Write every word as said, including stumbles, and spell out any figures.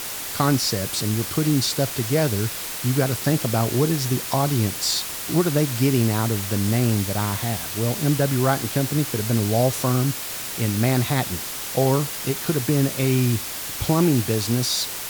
concepts and you're putting stuff together, you've got to think about what is the audience, what are they getting out of the name that I have? Well, M W Wright and Company could have been a law firm in Manhattan, or it could have been a plumbing business